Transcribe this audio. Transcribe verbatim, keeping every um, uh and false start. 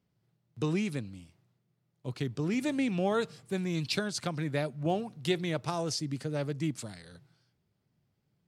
Believe in me. Okay, believe in me more than the insurance company that won't give me a policy because I have a deep fryer.